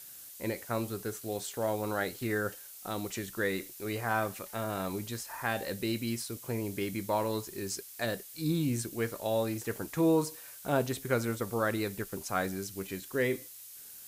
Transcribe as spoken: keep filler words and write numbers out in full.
and it comes with this little straw one right here, um, which is great. We have, um, we just had a baby, so cleaning baby bottles is at ease with all these different tools, uh, just because there's a variety of different sizes, which is great.